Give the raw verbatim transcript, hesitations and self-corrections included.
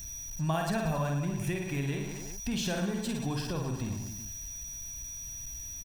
माझ्या भावांनी जे केले ती शरमेची गोष्ट होती.